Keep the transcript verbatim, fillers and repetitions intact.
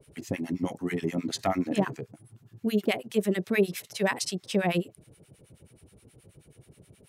everything and not really understand any yeah. of it. We get given a brief to actually curate